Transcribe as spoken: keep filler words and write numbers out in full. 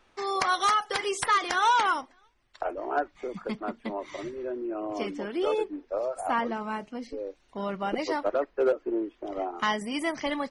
آقا عبدالی سلام. سلام عرض شد خدمت شما خانم ایرانیان. چطوری؟ سلامت باشی. قربانش. عزیزم خیلی